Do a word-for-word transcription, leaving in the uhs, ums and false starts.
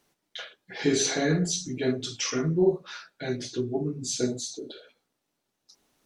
His hands began to tremble, and the woman sensed it.